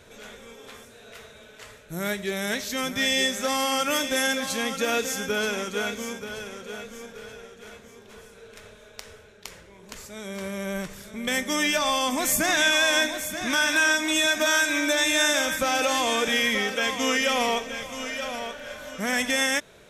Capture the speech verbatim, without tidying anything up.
اگه شدی زار و دل شکسته بگو بگو یا حسین منم یه بنده فراری بگو یا اگه